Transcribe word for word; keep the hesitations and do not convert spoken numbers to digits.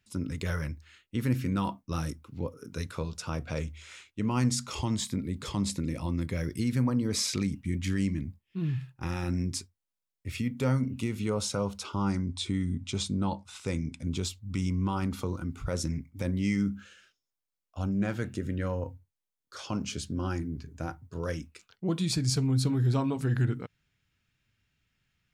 constantly going. Even if you're not like what they call type A, your mind's constantly, constantly on the go. Even when you're asleep, you're dreaming. Mm. And if you don't give yourself time to just not think and just be mindful and present, then you are never giving your conscious mind that break. What do you say to someone when someone goes, I'm not very good at that?